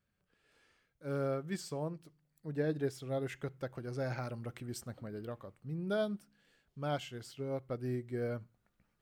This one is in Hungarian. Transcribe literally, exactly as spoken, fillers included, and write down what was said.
Viszont ugye egyrésztről erősködtek, hogy az E háromra kivisznek majd egy rakat mindent, másrésztről pedig